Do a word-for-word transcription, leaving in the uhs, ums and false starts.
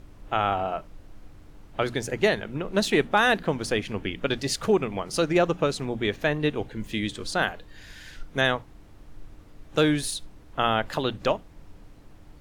uh, I was going to say, again, not necessarily a bad conversational beat, but a discordant one. So the other person will be offended or confused or sad. Now, those uh, coloured dot